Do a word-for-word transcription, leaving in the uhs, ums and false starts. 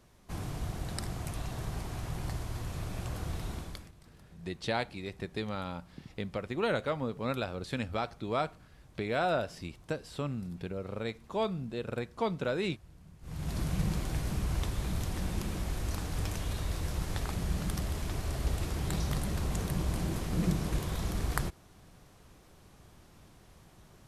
de Chuck y de este tema en particular. Acabamos de poner las versiones back to back pegadas y está, son pero recon, de recontradic.